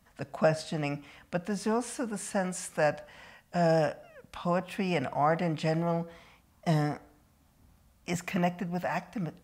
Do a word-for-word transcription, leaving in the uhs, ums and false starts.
the questioning, but there's also the sense that uh, poetry and art in general uh, is connected with activism.